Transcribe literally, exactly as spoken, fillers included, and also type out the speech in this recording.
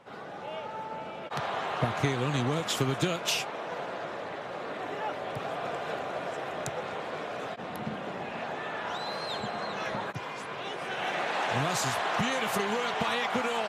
Back heel only works for the Dutch. And that's beautifully worked by Ecuador.